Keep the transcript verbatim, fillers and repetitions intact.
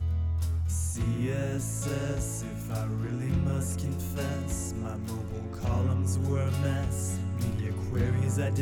C S S, if I really must confess, my mobile columns were a mess. Media queries I did